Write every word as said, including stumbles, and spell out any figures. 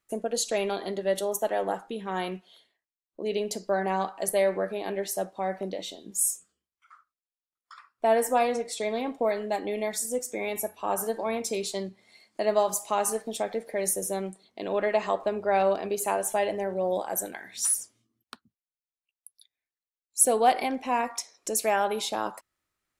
can put a strain on individuals that are left behind, leading to burnout as they are working under subpar conditions. That is why it is extremely important that new nurses experience a positive orientation that involves positive constructive criticism in order to help them grow and be satisfied in their role as a nurse. So what impact does reality shock